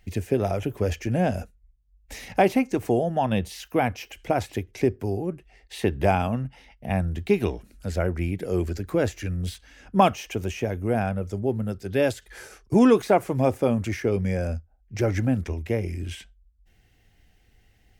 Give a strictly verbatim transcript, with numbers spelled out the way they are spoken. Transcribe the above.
to fill out a questionnaire. I take the form on its scratched plastic clipboard, sit down, and giggle as I read over the questions, much to the chagrin of the woman at the desk, who looks up from her phone to show me a judgmental gaze.